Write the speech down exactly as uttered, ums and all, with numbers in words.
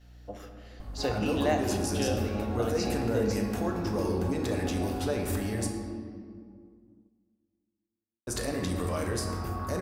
So he left Germany in where they can learn the important role wind energy will play for years. As to energy providers,